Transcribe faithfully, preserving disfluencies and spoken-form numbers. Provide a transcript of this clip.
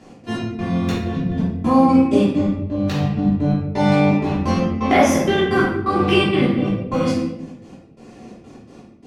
Ontem, essa pergunta que